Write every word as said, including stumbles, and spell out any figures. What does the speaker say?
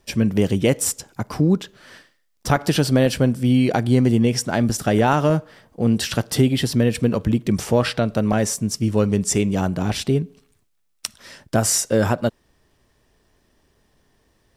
Management wäre jetzt akut. Taktisches Management, wie agieren wir die nächsten ein bis drei Jahre? Und strategisches Management obliegt dem Vorstand dann meistens, wie wollen wir in zehn Jahren dastehen? Das äh, hat natürlich